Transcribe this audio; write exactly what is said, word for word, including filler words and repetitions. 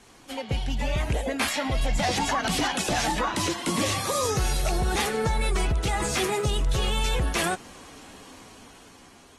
오랜만에 느껴지는 이 기분